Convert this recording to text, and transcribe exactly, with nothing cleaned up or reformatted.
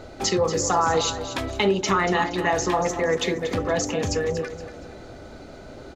to a massage anytime after that, as long as they're a treatment for breast cancer. And